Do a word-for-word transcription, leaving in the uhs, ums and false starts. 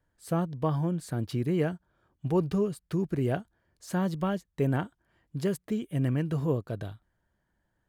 ᱥᱟᱛᱵᱟᱦᱚᱱ ᱥᱟᱸᱪᱤ ᱨᱮᱭᱟᱜ ᱵᱳᱫᱽᱫᱷᱚ ᱥᱛᱩᱯ ᱨᱮᱭᱟᱜ ᱥᱟᱡᱽᱼᱵᱟᱡᱽ ᱛᱮᱱᱟᱜ ᱡᱟᱹᱥᱛᱤ ᱮᱱᱮᱢᱮ ᱫᱚᱦᱚ ᱟᱠᱟᱫᱟ ᱾